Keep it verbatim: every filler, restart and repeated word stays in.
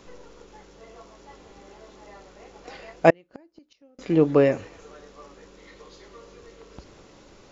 А река течет Любэ.